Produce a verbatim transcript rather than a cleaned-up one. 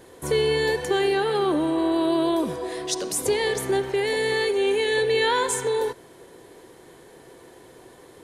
Цвет твое, чтоб с дерзновением я смог.